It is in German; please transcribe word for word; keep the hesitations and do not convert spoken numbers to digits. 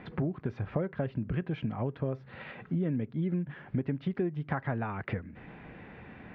Das Buch des erfolgreichen britischen Autors Ian McEwan mit dem Titel Die Kakerlake.